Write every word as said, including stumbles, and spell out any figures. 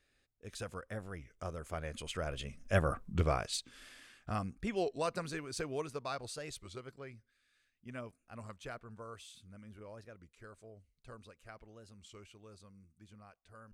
except for every other financial strategy ever devised. Um, people, a lot of times they would say, well, what does the Bible say specifically? You know, I don't have chapter and verse, and that means we always got to be careful. Terms like capitalism, socialism, these are not terms